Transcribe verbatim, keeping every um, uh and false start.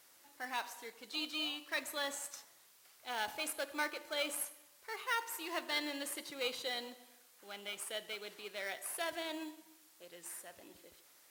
perhaps through Kijiji, Craigslist, uh, Facebook Marketplace. Perhaps you have been in the situation when they said they would be there at seven, it is seven fifty.